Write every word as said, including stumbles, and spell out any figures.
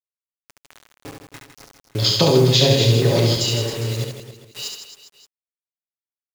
Ну что вы мешаете мне говорить?